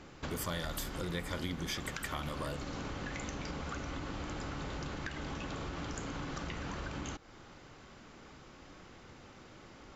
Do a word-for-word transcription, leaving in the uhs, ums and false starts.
gefeiert. Also der karibische Karneval.